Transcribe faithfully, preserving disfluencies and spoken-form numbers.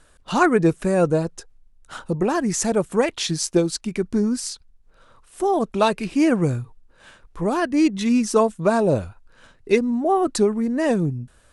Horrid affair that. A bloody set of wretches, those Kickapoos. Fought like a hero. Prodigies of valor. Immortal renown.